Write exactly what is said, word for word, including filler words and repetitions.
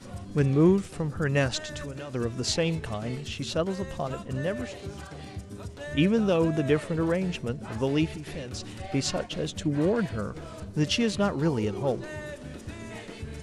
When moved from her nest to another of the same kind, she settles upon it and never steals from it, even though the different arrangement of the leafy fence be such as to warn her that she is not really at home.